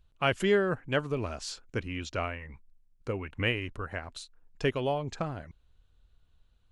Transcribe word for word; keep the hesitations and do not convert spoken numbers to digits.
I fear, nevertheless, that he is dying, though it may, perhaps, take a long time.